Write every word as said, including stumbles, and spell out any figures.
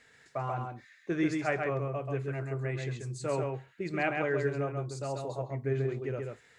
respond to these type of, of different information. So these map layers in and of themselves will help you visually get a